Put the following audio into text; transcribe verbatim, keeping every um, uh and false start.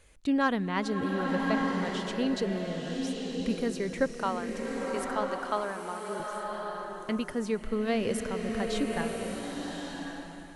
Do not imagine that you have effected much change in the universe, because your trip collant is called the color of mongoose, and because your puree is called the kachuka.